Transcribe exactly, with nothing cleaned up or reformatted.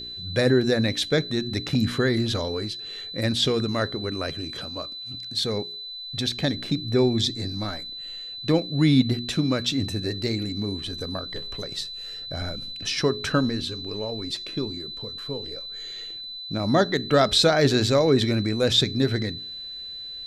better than expected, the key phrase always, and so the market would likely come up. So just kind of keep those in mind. Don't read too much into the daily moves of the marketplace. Uh, short-termism will always kill your portfolio. Now, market drop size is always going to be less significant